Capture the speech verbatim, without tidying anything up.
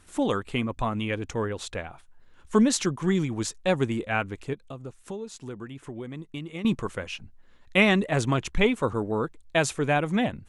Fuller came upon the editorial staff, for Mister Greeley was ever the advocate of the fullest liberty for women in any profession, and as much pay for her work as for that of men.